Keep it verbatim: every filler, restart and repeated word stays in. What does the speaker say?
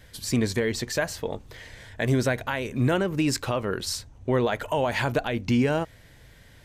seen as very successful. And he was like, I none of these covers were like, oh, I have the idea.